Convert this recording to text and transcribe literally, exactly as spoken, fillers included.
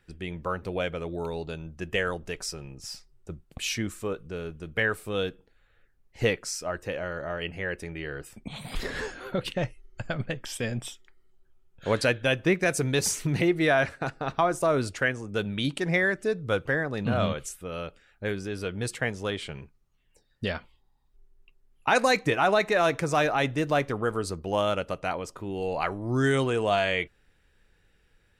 is being burnt away by the world, and the Daryl Dixons, the Shoefoot, the the Barefoot Hicks are ta- are, are inheriting the earth. Okay, that makes sense. Which I I think that's a miss. Maybe I I always thought it was translated the meek inherited, but apparently no. Mm-hmm. It's the it was is a mistranslation. Yeah, I liked it. I like it because I I did like the Rivers of Blood. I thought that was cool. I really like